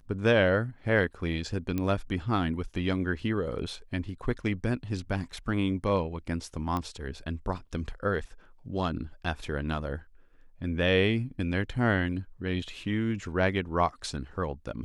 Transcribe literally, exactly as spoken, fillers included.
But there Heracles had been left behind with the younger heroes, and he quickly bent his back-springing bow against the monsters and brought them to earth, one after another. And they, in their turn, raised huge ragged rocks and hurled them.